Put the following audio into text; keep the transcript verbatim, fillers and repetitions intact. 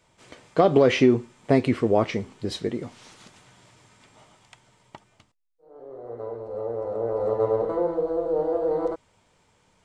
God bless you. Thank you for watching this video.